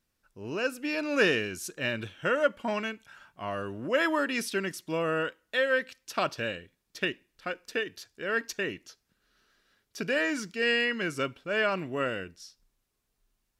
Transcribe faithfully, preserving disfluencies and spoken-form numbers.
Lesbian Liz and her opponent are wayward Eastern explorer Eric Tate. Tate. Tate. Tate. Eric Tate. Today's game is a play on words.